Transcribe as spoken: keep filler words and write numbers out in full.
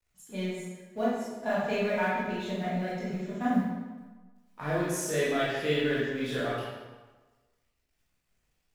is what's a favorite occupation that you like to do for fun? I would say my favorite leisure